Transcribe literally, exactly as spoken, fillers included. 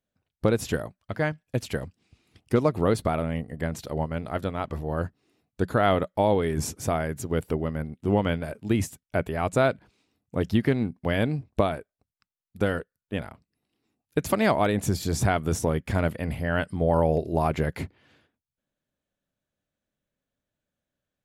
But it's true. Okay? It's true. Good luck roast battling against a woman. I've done that before. The crowd always sides with the women, the woman, at least at the outset. Like, you can win, but they're, you know, it's funny how audiences just have this like kind of inherent moral logic.